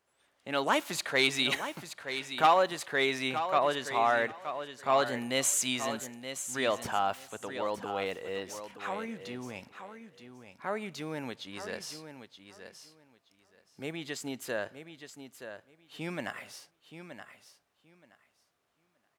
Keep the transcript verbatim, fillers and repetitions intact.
You know, life is crazy. You know, life is crazy. College is crazy. College, College is, is hard. College is College hard. in this season's this real tough with the world the way it is. How are you doing? How are you doing? How are you doing with Jesus? How are you doing with Jesus? Maybe you just need to. Maybe you just need to humanize. Humanize. Humanize.